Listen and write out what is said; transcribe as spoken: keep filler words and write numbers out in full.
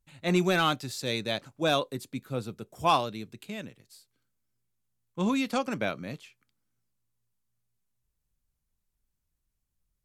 And he went on to say that, well, it's because of the quality of the candidates. Well, who are you talking about, Mitch?